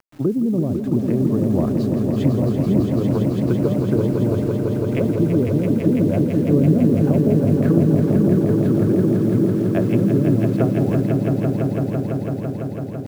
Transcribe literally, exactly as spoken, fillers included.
Living in the Light with Anne Graham Lotz. She's our teacher to embrace the gospel and give you a hand doing that through a number of helpful and encouraging videos at anne graham lotz dot org.